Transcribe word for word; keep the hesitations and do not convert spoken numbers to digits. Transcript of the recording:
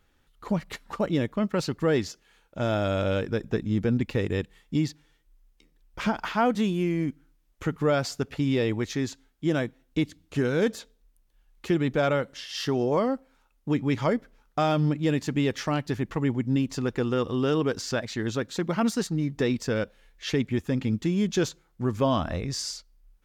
quite, quite, you know, quite impressive grades uh, that, that you've indicated. Is how, how do you progress the P E A, which is, you know, it's good, could be better, sure, we, we hope. Um, you know, to be attractive, it probably would need to look a little, a little bit sexier. It's like, so how does this new data shape your thinking? Do you just revise